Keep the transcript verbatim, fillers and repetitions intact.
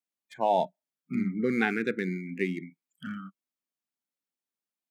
ชอบอืมรุ่นนั้นน่าจะเป็น Dream อ่า